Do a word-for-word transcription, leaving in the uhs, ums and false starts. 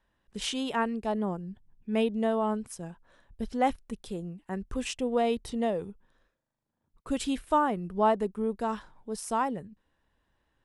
The Shee-an Gannon made no answer, but left the king and pushed away to know, could he find why the Gruagach was silent?